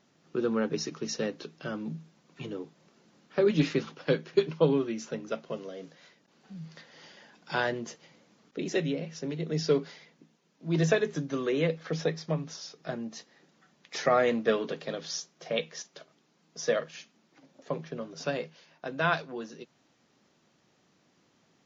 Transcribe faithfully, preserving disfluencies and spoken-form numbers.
with them where I basically said, um, you know, how would you feel about putting all of these things up online? And but he said yes immediately. So we decided to delay it for six months and try and build a kind of text search function on the site. And that was